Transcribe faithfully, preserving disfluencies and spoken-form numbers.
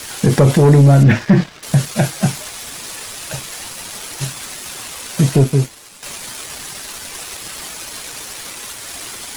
C'est pas pour le mal. Tout à fait.